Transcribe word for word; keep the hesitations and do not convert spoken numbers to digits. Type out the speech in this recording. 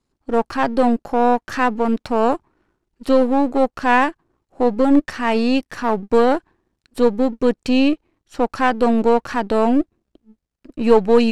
रखादंख खाबन्थ जहुगखा हबन खायि खावबो जबुबोति सखादंग खादं यबय